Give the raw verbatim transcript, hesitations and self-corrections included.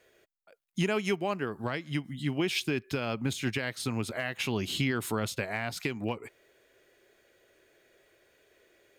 You know, you wonder, right? You you wish that uh, Mister Jackson was actually here for us to ask him what